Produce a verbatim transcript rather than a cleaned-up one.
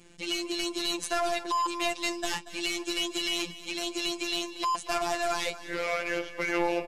Делин, делин, делин, вставай, блядь, немедленно. Делин, делин, делин, делин, делин, делин, вставай, давай. Я не сплю.